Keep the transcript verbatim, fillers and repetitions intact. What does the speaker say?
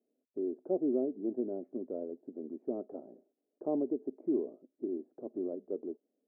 is copyright the International Dialects of English Archive. Comma Get Secure is copyright Douglas